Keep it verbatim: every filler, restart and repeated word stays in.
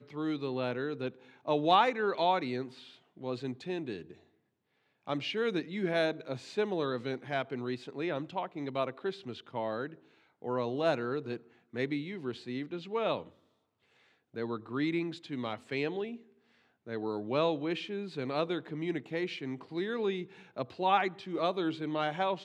through the letter that a wider audience was intended. I'm sure that you had a similar event happen recently. I'm talking about a Christmas card or a letter that maybe you've received as well. There were greetings to my family. There were well wishes and other communication clearly applied to others in my house